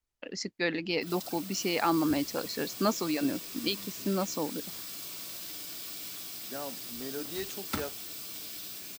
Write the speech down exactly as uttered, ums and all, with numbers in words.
Işık, gölge, doku bir şeyi anlamaya çalışıyoruz. Nasıl uyanıyorsun? İlk hissin nasıl oluyor? Ya melodiye çok ya